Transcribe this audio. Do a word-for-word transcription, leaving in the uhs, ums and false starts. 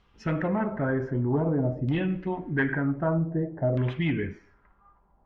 Santa Marta es el lugar de nacimiento del cantante Carlos Vives.